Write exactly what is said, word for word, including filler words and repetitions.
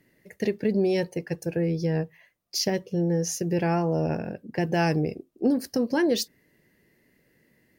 некоторые предметы, которые я тщательно собирала годами. Ну, в том плане, что